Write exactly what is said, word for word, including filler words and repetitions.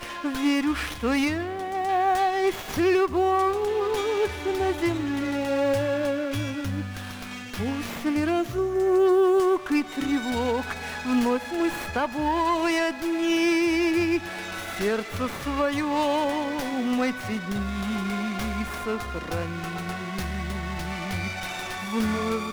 верю, что есть любовь на земле. После разлук и тревог вновь мы с тобой одни, сердце своем эти дни сохрани. Вновь